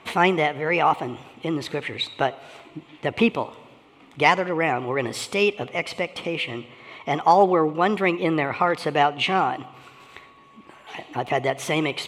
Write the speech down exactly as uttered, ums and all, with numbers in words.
find that very often in the scriptures. But the people gathered around were in a state of expectation, and all were wondering in their hearts about John. I've had that same experience